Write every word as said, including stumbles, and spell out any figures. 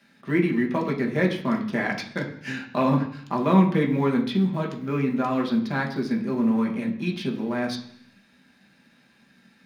Greedy Republican hedge fund cat uh, alone paid more than two hundred million dollars in taxes in Illinois in each of the last